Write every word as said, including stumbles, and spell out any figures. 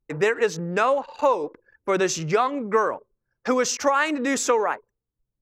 there is no hope for this young girl who is trying to do so right.